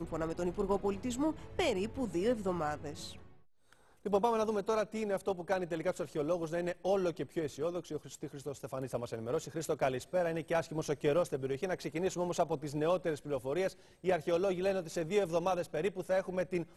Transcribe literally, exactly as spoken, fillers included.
σύμφωνα με τον Υπουργό Πολιτισμού, περίπου δύο εβδομάδες. Λοιπόν, πάμε να δούμε τώρα τι είναι αυτό που κάνει τελικά τους αρχαιολόγους να είναι όλο και πιο αισιόδοξοι. Ο Χρήστος Στεφανής θα μας ενημερώσει. Χρήστο, καλησπέρα. Είναι και άσχημος ο καιρός στην περιοχή. Να ξεκινήσουμε όμως από τις νεότερες πληροφορίες. Οι αρχαιολόγοι λένε ότι σε δύο εβδομάδες περίπου θα έχουμε την